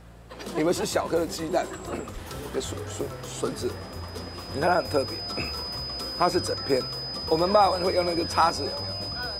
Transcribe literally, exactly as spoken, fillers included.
你们是小颗的鸡蛋的笋笋笋子，你看它很特别，它是整片。我们骂完会用那个叉子，有没有？